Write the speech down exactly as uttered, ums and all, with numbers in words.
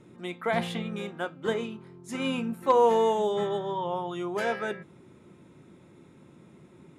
me crashing in a blazing fall. You ever